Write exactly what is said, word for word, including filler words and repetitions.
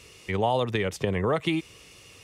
Lawler, the outstanding rookie.